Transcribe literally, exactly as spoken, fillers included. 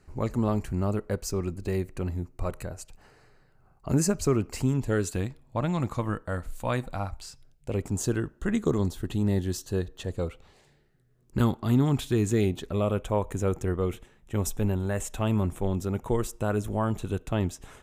Welcome along to another episode of the Dave Donoghue podcast. On this episode of Teen Thursday, what I'm going to cover are five apps that I consider pretty good ones for teenagers to check out. Now, I know in today's age, a lot of talk is out there about, you know, spending less time on phones, and of course that is warranted at times.